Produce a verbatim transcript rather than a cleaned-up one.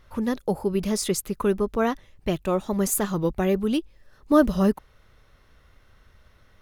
শুনাত অসুবিধা সৃষ্টি কৰিব পৰা পেটৰ সমস্যা হ'ব পাৰে বুলি মই ভয়